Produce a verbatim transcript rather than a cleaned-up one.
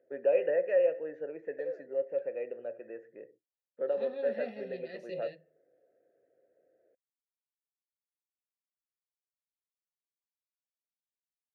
कोई गाइड है क्या या कोई सर्विस एजेंसी जो अच्छा सा गाइड बना के दे सके? थोड़ा बहुत पैसा मिलेंगे तो कोई खास।